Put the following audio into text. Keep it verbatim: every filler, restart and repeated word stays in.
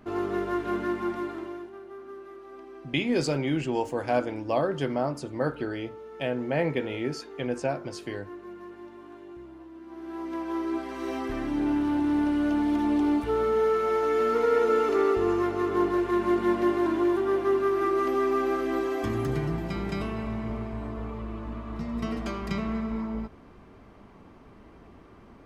B is unusual for having large amounts of mercury and manganese in its atmosphere.